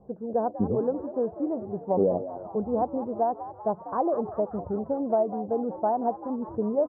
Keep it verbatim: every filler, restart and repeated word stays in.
zu tun gehabt, die Olympische Spiele geschwommen. Ja. Und die hat mir gesagt, dass alle ins Becken pinkeln, weil du, wenn du zweieinhalb Stunden trainierst,